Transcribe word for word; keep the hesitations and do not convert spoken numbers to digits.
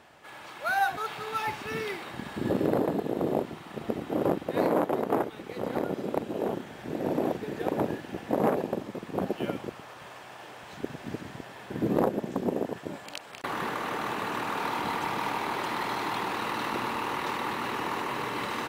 Well, look who I see!